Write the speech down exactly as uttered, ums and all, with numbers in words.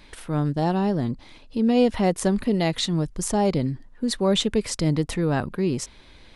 From that island, he may have had some connection with Poseidon, whose worship extended throughout Greece.